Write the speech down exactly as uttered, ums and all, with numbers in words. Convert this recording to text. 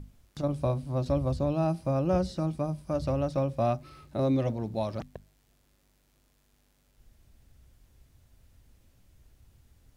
sol fa fa sol fa sol la fa la sol fa fa sol la sol fa. Allora me lo poso.